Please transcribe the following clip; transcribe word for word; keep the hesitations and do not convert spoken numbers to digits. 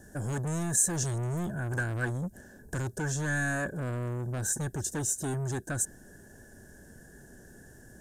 Hodně se žení a vdávají, protože uh, vlastně počítají s tím, že ta